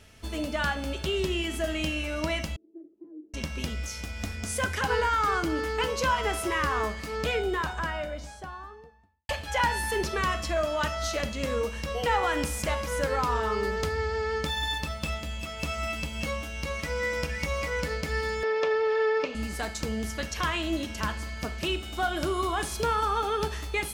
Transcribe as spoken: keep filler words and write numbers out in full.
Thing done easily with defeat. So come along and join us now in our Irish song. It doesn't matter what you do, no one steps wrong. These are tunes for tiny tots, for people who are small. Yes.